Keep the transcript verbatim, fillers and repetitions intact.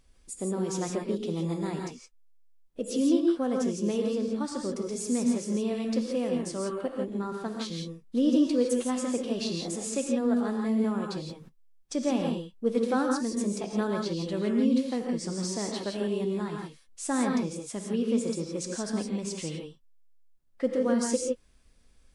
The noise like a beacon in the night. Its unique qualities made it impossible to dismiss as mere interference or equipment malfunction, leading to its classification as a signal of unknown origin. Today, with advancements in technology and a renewed focus on the search for alien life, scientists have revisited this cosmic mystery. Could the W A S I